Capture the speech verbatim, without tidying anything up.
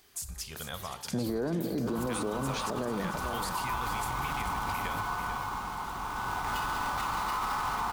Tieren erwartet. Miguel y Dinosaur no está ahí. Haustiere wie Familienmitglieder.